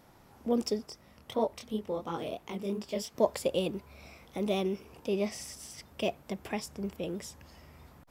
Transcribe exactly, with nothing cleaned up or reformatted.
want to talk to people about it, and then just box it in, and then they just get depressed and things.